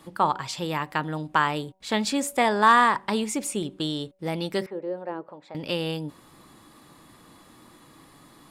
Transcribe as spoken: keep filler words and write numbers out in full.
ก่ออาชญากรรมลงไปฉันชื่อสเตลล่าอายุสิบสี่ปีและนี่ก็คือเรื่องราวของฉันเอง